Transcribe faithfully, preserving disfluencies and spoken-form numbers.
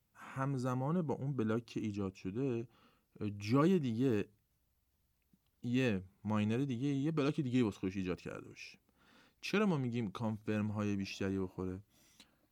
همزمان با اون بلاک که ایجاد شده جای دیگه یه ماینر دیگه یه بلاک دیگه واسه خودش ایجاد کرده باشه. چرا ما میگیم کانفرم های بیشتری بخوره؟